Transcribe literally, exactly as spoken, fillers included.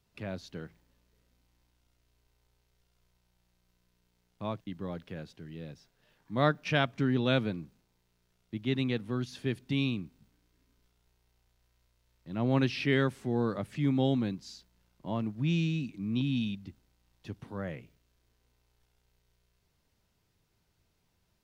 Caster. Hockey broadcaster, yes. Mark chapter eleven, beginning at verse fifteen. And I want to share for a few moments on we need to pray.